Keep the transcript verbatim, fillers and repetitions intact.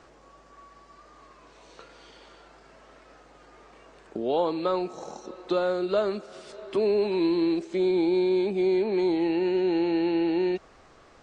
وما اختلفتم فيه من